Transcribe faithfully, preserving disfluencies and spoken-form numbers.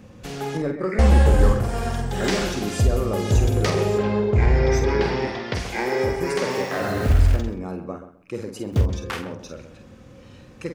En el programa anterior habíamos iniciado la audición de la obra Orquesta Teatral Scandinalba, que es el ciento once de Mozart,